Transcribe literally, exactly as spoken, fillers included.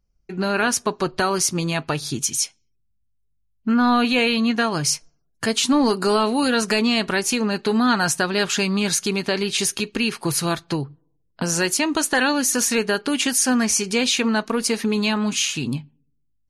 очередной раз попыталась меня похитить. Но я ей не далась. Качнула головой, разгоняя противный туман, оставлявший мерзкий металлический привкус во рту. Затем постаралась сосредоточиться на сидящем напротив меня мужчине.